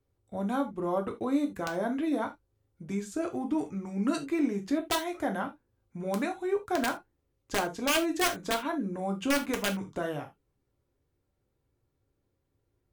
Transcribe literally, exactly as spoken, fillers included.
ᱚᱱᱟ ᱵᱨᱚᱰᱳᱭᱮ ᱜᱟᱭᱟᱱ ᱨᱮᱭᱟᱜ ᱫᱤᱥᱟᱹ ᱩᱫᱩᱜ ᱱᱩᱱᱟᱹᱜ ᱜᱮ ᱞᱤᱪᱟᱹᱲ ᱛᱟᱦᱮᱸ ᱠᱟᱱᱟ, ᱢᱚᱱᱮ ᱦᱩᱭᱩᱜ ᱠᱟᱱᱟ ᱪᱟᱪᱞᱟᱣᱤᱡᱟᱜ ᱡᱟᱦᱟᱱ ᱱᱚᱡᱚᱨ ᱜᱮ ᱵᱟᱹᱱᱩᱜ ᱛᱟᱭᱟ ᱾